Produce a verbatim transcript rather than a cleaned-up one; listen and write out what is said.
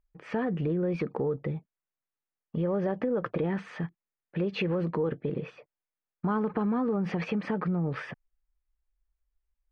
отца длилось годы. Его затылок трясся, плечи его сгорбились. Мало-помалу он совсем согнулся.